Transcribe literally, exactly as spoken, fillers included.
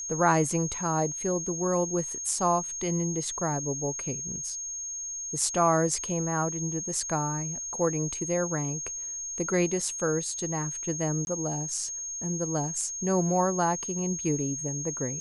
The rising tide filled the world with its soft and indescribable cadence. The stars came out into the sky, according to their rank, the greatest first, and after them the less, and the less, no more lacking in beauty than the great.